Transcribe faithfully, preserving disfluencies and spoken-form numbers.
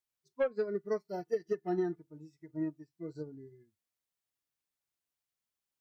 использовали просто те, те оппоненты, политические оппоненты использовали